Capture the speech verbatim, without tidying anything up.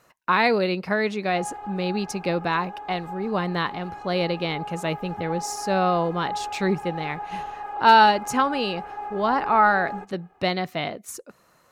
I would encourage you guys maybe to go back and rewind that and play it again, because I think there was so much truth in there. Uh, tell me, what are the benefits